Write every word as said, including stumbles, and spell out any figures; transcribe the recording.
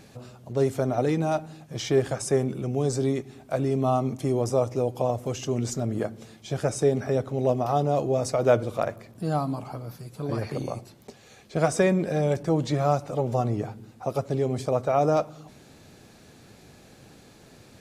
ضيفا علينا الشيخ حسين المويزري الإمام في وزارة الأوقاف والشؤون الإسلامية. شيخ حسين حياكم الله معنا وسعداء بلقائك. يا مرحبا فيك، الله يحييك. الله. شيخ حسين، توجيهات رمضانية حلقتنا اليوم إن شاء الله تعالى